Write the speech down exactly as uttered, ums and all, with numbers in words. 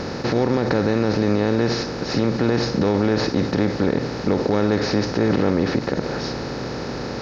Forma cadenas lineales simples, dobles y triple, lo cual existe ramificadas.